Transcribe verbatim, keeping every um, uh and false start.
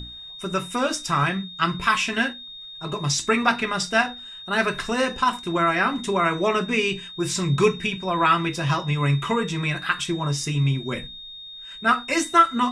For the first time, I'm passionate, I've got my spring back in my step, and I have a clear path to where I am, to where I want to be, with some good people around me to help me, who are encouraging me and actually want to see me win. Now, is that not